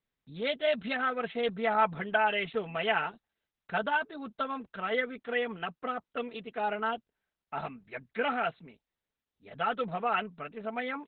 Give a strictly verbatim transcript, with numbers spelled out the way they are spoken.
एतेभ्यः वर्षेभ्यः भण्डारेषु मया कदापि उत्तमं क्रयविक्रयं न प्राप्तम् इति कारणात् अहं व्यग्रः अस्मि। यदा तु भवान् प्रतिसमयम्